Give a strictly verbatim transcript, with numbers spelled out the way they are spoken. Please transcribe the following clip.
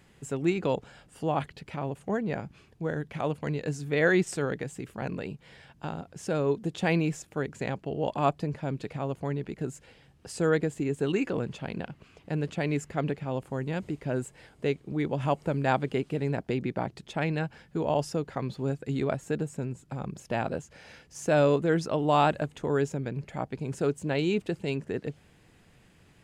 is illegal flock to California, where California is very surrogacy friendly. Uh, so the Chinese, for example, will often come to California because surrogacy is illegal in China. And the Chinese come to California because they we will help them navigate getting that baby back to China, who also comes with a U S citizen's um, status. So there's a lot of tourism and trafficking. So it's naive to think that if